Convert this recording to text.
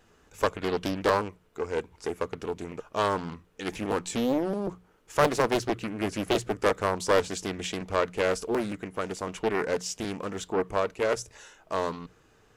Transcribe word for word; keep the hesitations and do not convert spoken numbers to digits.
fuck a diddle ding dong, go ahead, say fuck a diddle ding dong. Um, and if you want to find us on Facebook, you can go to facebook.com slash the Steam Machine Podcast, or you can find us on Twitter at Steam underscore podcast. Um,